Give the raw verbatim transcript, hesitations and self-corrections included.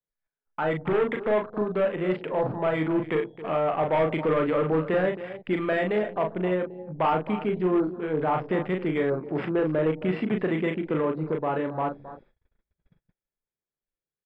I don't talk to the rest of my root about ecology. और बोलते हैं कि मैंने अपने बाकी के जो रास्ते थे, ठीक है, उसमें मैंने किसी भी तरीके की इकोलॉजी के बारे में बात